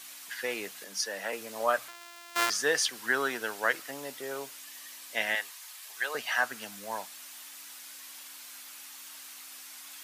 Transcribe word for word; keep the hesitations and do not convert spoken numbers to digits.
faith and say, hey, you know what? Is this really the right thing to do? And really having a moral